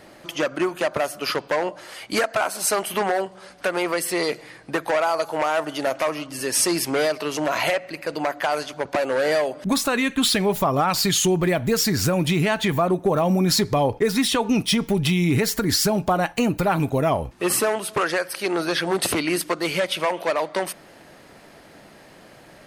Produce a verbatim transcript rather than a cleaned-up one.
de abril, que é a Praça do Chopão, e a Praça Santos Dumont também vai ser decorada com uma árvore de Natal de dezesseis metros, uma réplica de uma casa de Papai Noel. Gostaria que o senhor falasse sobre a decisão de reativar o coral municipal. Existe algum tipo de restrição para entrar no coral? Esse é um dos projetos que nos deixa muito felizes, poder reativar um coral tão